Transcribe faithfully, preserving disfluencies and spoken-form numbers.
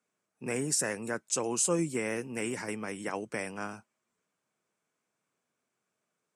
你成日做衰嘢你係咪有病呀